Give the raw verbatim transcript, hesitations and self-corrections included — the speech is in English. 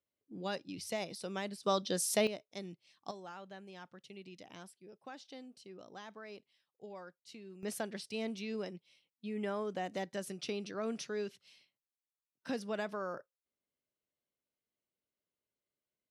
what you say. So might as well just say it and allow them the opportunity to ask you a question, to elaborate, or to misunderstand you. And you know that that doesn't change your own truth, because whatever